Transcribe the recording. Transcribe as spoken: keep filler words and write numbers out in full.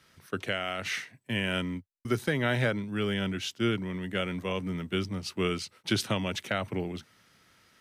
for cash. And the thing I hadn't really understood when we got involved in the business was just how much capital was